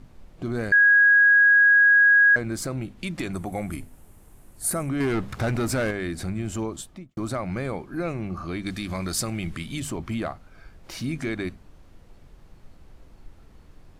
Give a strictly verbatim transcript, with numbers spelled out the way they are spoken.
对不对？人的生命一点都不公平。上个月谭德赛曾经说，地球上没有任何一个地方的生命比伊索比亚提给了